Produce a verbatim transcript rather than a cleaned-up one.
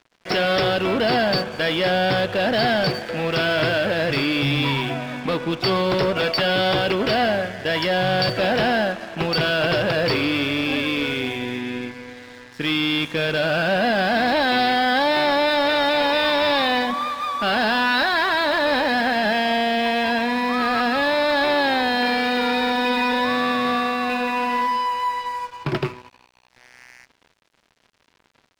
चारुरा दयाकरा Murari बहुचोर चारुरा दयाकरा Murari श्रीकरा